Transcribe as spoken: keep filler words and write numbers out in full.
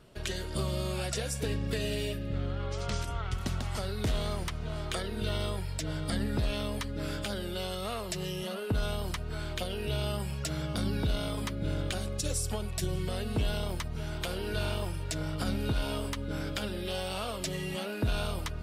Oh, I just stay big. Alone, alone, alone, alone, me alone, alone, alone. I just want to my now. Alone, alone, alone, me alone.